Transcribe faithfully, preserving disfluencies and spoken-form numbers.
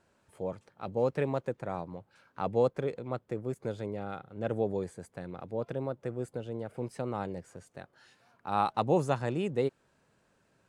форт, або отримати травму, або отримати виснаження нервової системи, або отримати виснаження функціональних систем, або взагалі деякі